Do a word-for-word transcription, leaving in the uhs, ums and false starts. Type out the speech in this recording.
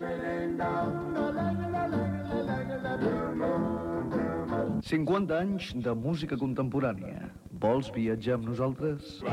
cinquanta anys de música contemporània. Vols viatjar amb nosaltres?